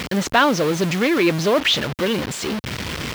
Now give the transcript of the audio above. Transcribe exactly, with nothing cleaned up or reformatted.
An espousal is a dreary absorption of brilliancy.